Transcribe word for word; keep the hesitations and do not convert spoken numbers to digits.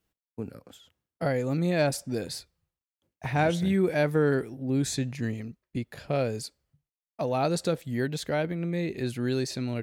Who knows? All right, let me ask this. Have you ever lucid dreamed? Because a lot of the stuff you're describing to me is really similar